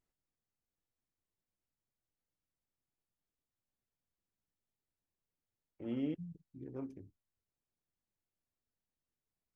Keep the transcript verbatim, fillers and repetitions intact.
Mm, interesante.